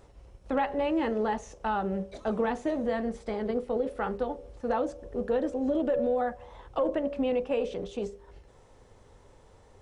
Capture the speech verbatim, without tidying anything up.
threatening and less um, aggressive than standing fully frontal. So that was good. It's a little bit more open communication. She's